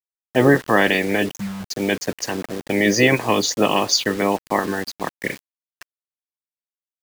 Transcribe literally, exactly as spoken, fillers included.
Every Friday, mid-June to mid-September, the museum hosts the Osterville Farmers Market.